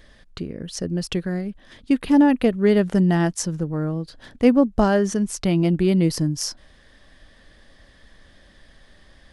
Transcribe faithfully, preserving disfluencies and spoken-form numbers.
"Dear," said Mister Gray, "you cannot get rid of the gnats of the world. They will buzz and sting and be a nuisance."